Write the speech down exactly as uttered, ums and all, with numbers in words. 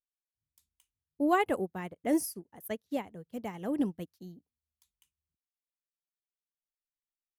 Uwa da uba da ɗansu a tsakiya ɗauke da launin baƙi.